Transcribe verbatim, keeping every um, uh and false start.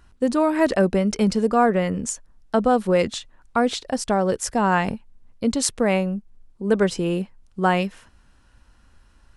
The door had opened into the gardens, above which arched a starlit sky, into spring, liberty, life.